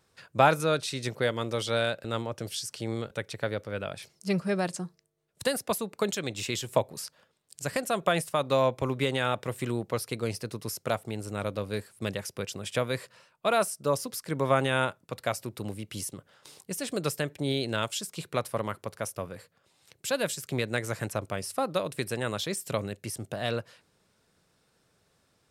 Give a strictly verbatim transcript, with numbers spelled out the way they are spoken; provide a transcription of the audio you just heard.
Bardzo ci dziękuję, Amando, że nam o tym wszystkim tak ciekawie opowiadałaś. Dziękuję bardzo. W ten sposób kończymy dzisiejszy Fokus. Zachęcam Państwa do polubienia profilu Polskiego Instytutu Spraw Międzynarodowych w mediach społecznościowych oraz do subskrybowania podcastu Tu Mówi Pism. Jesteśmy dostępni na wszystkich platformach podcastowych. Przede wszystkim jednak zachęcam Państwa do odwiedzenia naszej strony pism kropka p l,